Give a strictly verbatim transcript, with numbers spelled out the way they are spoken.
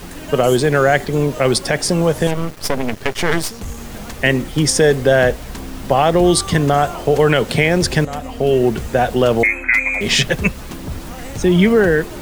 but I was interacting, I was texting with him, sending him pictures, and he said that bottles cannot hold, or no, cans cannot hold that level of information. So you were